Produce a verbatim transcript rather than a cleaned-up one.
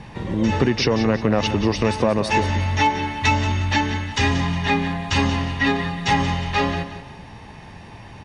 priča o nekoj našoj društvenoj stvarnosti.